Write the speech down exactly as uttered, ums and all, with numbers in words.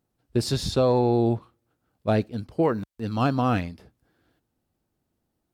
This is so like important in my mind.